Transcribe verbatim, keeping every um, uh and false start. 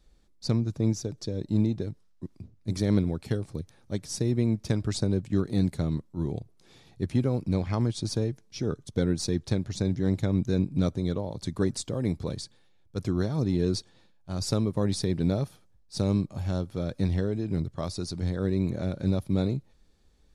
some of the things that uh, you need to examine more carefully, like saving ten percent of your income rule. If you don't know how much to save, sure, it's better to save ten percent of your income than nothing at all. It's a great starting place. But the reality is uh, some have already saved enough. Some have uh, inherited or in the process of inheriting uh, enough money.